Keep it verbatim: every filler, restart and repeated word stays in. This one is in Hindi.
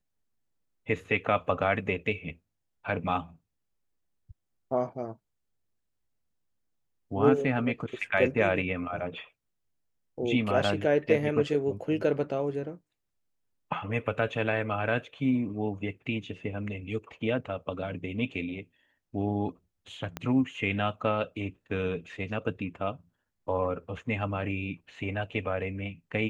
हिस्से का पगार देते हैं हर माह। हाँ हाँ। वो वहां से हमें कुछ कुछ शिकायतें आ गलती। रही है महाराज। ओ, जी क्या महाराज, शिकायतें उससे हैं, भी कुछ। मुझे वो खुलकर बताओ जरा। हमें पता चला है महाराज कि वो व्यक्ति जिसे हमने नियुक्त किया था पगार देने के लिए, वो शत्रु सेना का एक अ, सेनापति था। और उसने हमारी सेना के बारे में कई